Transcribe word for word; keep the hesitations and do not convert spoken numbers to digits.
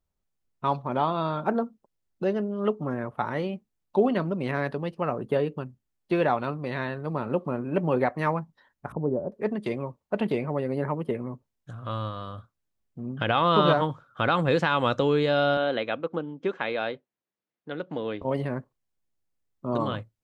Không, hồi đó ít lắm. Đến cái lúc mà phải cuối năm lớp mười hai tôi mới bắt đầu chơi với mình, chứ đầu năm lớp mười hai lúc mà lúc mà lớp mười gặp nhau á là không bao giờ, ít ít nói chuyện luôn, ít nói chuyện, không bao giờ, gần như không nói chuyện luôn. Ờ, Ừ. hồi đó Phúc ờ, sao? không hồi đó không hiểu sao mà tôi ờ, lại gặp Đức Minh trước thầy rồi, năm lớp mười. Ủa vậy hả? Đúng Ờ. rồi.